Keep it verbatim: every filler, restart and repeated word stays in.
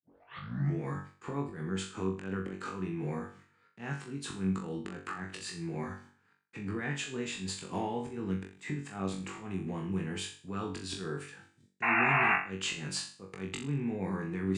More. Programmers code better by coding more. Athletes win gold by practicing more. Congratulations to all the Olympic two thousand twenty-one winners, well deserved. They won not by chance, but by doing more in their